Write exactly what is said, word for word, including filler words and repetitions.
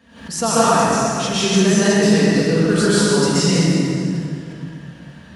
Besides, she presented him with a personal tin.